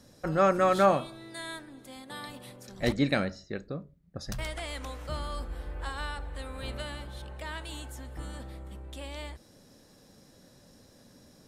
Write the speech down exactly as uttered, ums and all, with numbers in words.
No, no, no. El Gilgamesh, ¿cierto? Lo sé.